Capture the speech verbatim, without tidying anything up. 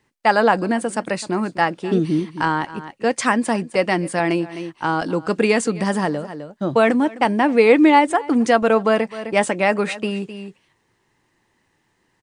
त्याला लागूनच असा प्रश्न होता की इतकं छान साहित्य त्यांचं आणि लोकप्रिय सुद्धा झालं, पण मग त्यांना वेळ मिळायचा तुमच्या बरोबर या सगळ्या गोष्टी